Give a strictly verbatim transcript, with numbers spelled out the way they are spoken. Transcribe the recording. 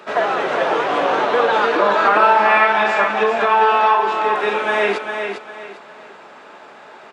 जो खड़ा है मैं समझूंगा उसके दिल में